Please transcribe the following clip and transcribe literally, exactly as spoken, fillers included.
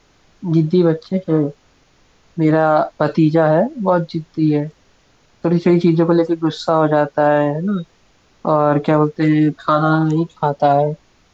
जिद्दी बच्चे हैं। मेरा भतीजा है, बहुत जिद्दी है। थोड़ी सही चीजों को लेकर गुस्सा हो जाता है है ना। और क्या बोलते हैं, खाना नहीं खाता है।